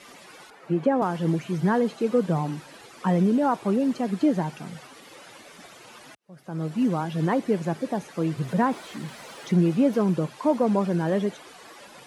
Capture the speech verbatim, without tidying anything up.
Wiedziała, że musi znaleźć jego dom, ale nie miała pojęcia, gdzie zacząć. Postanowiła, że najpierw zapyta swoich braci, czy nie wiedzą, do kogo może należeć